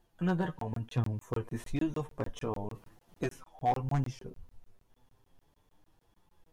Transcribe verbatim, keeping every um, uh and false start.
Another common term for this use of petrol is hall monitor.